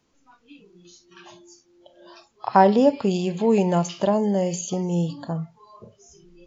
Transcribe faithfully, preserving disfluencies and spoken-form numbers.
олег и его иностранная семейка